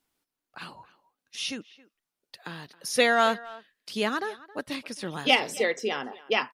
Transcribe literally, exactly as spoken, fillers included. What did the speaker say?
oh, shoot. Uh, Sarah Tiana? What the heck is her last name? Yeah, Sarah Tiana. Yeah.